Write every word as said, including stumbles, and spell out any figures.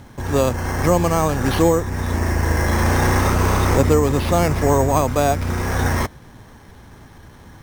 The Drummond Island Resort that there was a sign for a while back.